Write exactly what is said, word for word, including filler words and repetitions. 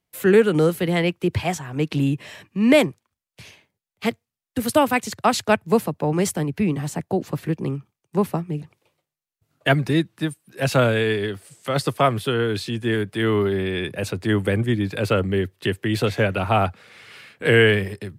flyttet noget, fordi han ikke, det passer ham ikke lige. Men han, du forstår faktisk også godt, hvorfor borgmesteren i byen har sagt god for flytningen. Hvorfor, Mikkel? Jamen, det, det altså, øh, først og fremmest øh, sige, det, det, er jo, øh, altså, det er jo vanvittigt, altså med Jeff Bezos her, der har øh,